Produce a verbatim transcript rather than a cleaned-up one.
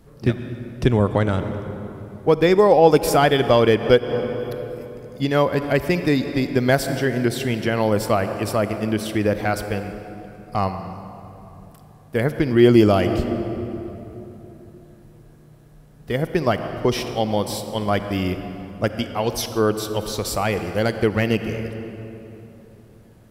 Did, didn't work, why not? Well, they were all excited about it, but you know, I, I think the, the, the messenger industry in general is like, is like an industry that has been, um, there have been really like, they have been like pushed almost on like the, like the outskirts of society. They're like the renegade.